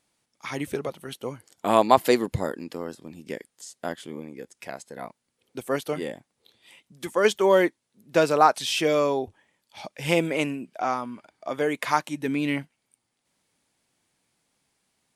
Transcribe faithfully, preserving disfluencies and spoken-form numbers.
How do you feel about the first door? Uh, my favorite part in Thor is when he gets actually when he gets casted out. The first door? Yeah. The first door does a lot to show him in um, a very cocky demeanor.